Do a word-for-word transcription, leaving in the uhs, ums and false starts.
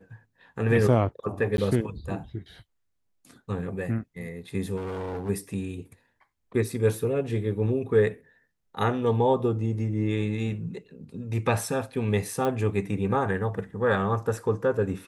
almeno una Esatto, volta che lo sì, sì, ascolta. sì, sì. No, Mm. vabbè, eh, ci sono questi, questi personaggi che comunque hanno modo di, di- di- di passarti un messaggio che ti rimane, no? Perché poi una volta ascoltata è difficile